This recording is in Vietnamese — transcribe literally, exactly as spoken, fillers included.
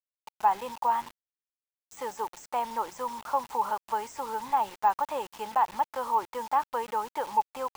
và liên quan. Sử dụng spam nội dung không phù hợp với xu hướng này và có thể khiến bạn mất cơ hội tương tác với đối tượng mục tiêu